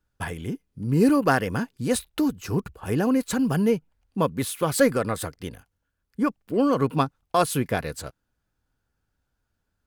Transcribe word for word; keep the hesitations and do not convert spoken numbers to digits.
भाइले मेरो बारेमा यस्तो झुट फैलाउने छन् भन्ने म विश्वासै गर्न सक्दिनँ। यो पूर्ण रूपमा अस्वीकार्य छ।